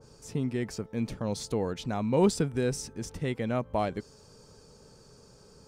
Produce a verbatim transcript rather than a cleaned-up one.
sixteen gigs of internal storage. Now most of this is taken up by the